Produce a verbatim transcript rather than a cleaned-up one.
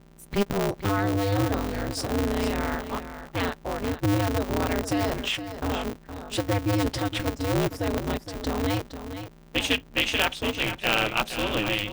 People are landowners and they are at or near the water's edge. Um, should they be in touch with you if they would like to donate? They should. They should absolutely. Uh, absolutely. They,